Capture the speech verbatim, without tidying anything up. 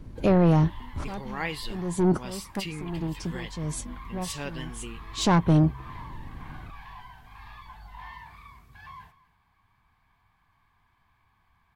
area. The horizon was tinged with red, and suddenly shopping.